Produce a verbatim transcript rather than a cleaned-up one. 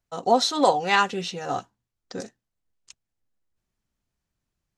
呃，王苏泷呀这些了。对。